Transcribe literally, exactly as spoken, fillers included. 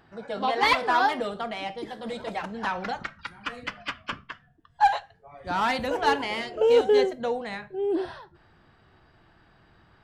Mày chừng một lát tao lấy đường tao đè cho tao đi cho dậm lên đầu đó. Rồi đứng lên nè, kêu chơi xích đu nè.